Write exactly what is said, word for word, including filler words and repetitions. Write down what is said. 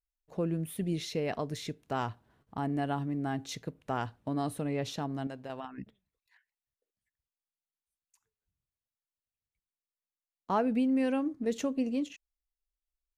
kolümsü bir şeye alışıp da anne rahminden çıkıp da ondan sonra yaşamlarına devam ediyor. Abi bilmiyorum ve çok ilginç.